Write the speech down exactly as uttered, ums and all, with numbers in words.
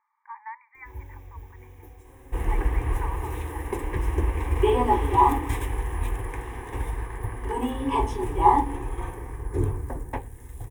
ก่อนหน้านี้ก็ยังเห็นทำตัวปกติ내려갑니다. 문이 닫힙니다.